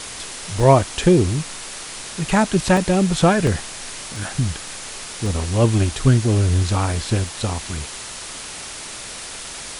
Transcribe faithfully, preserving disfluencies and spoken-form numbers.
brought to, the captain sat down beside her, and, with a lovely twinkle in his eye, said softly,